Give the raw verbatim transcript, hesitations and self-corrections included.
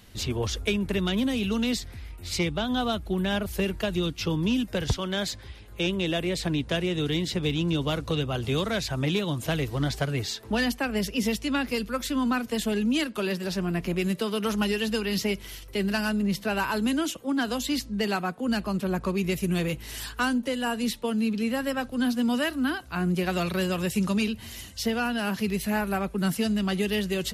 Entre mañana y lunes se van a vacunar cerca de ocho mil personas en el área sanitaria de Orense, Berín y Obarco de Valdeorras. Amelia González, buenas tardes. Buenas tardes. Y se estima que el próximo martes o el miércoles de la semana que viene todos los mayores de Orense tendrán administrada al menos una dosis de la vacuna contra la covid diecinueve. Ante la disponibilidad de vacunas de Moderna, han llegado alrededor de cinco mil, se va a agilizar la vacunación de mayores de ochenta